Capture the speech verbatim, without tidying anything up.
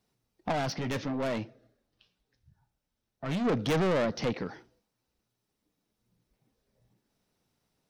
I'll ask it a different way. Are you a giver or a taker?